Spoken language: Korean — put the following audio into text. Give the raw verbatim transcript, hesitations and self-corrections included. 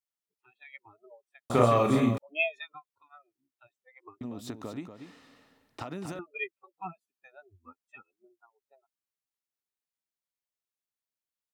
되게 많은 옷 색깔이 본인이 생각한 다시 되게 많은 옷 색깔이 다른 사람들이 평가했을 때는 맞지 않는다고 생각해요.